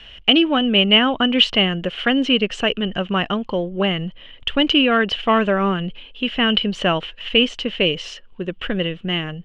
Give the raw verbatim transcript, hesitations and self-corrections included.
Anyone may now understand the frenzied excitement of my uncle when, twenty yards farther on, he found himself face to face with a primitive man.